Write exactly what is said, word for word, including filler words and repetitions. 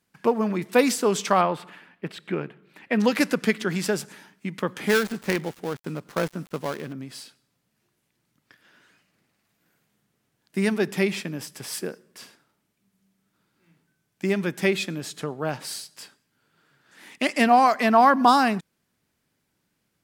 But when we face those trials, it's good. And look at the picture. He says, he prepares the table for us in the presence of our enemies. The invitation is to sit. The invitation is to rest. In our, in our minds,